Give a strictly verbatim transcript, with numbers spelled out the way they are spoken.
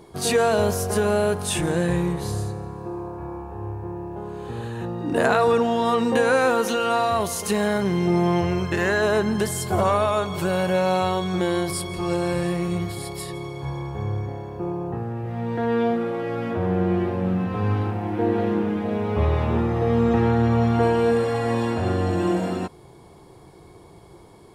Just a trace, now it wanders lost and wounded, this heart that I misplaced.